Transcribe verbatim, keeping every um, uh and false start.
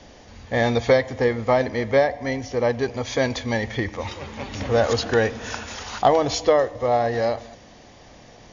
And the fact that they've invited me back means that I didn't offend too many people. So that was great. I want to start by uh,